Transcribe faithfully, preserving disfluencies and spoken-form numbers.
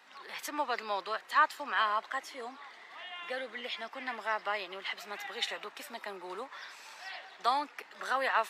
اهتموا بهذا الموضوع، تعاطفوا معاها، بقات فيهم قالوا باللي حنا كنا مغابه يعني والحبس ما تبغيش العدو كيف ما كنقولوا، دونك بغاو يعرفوا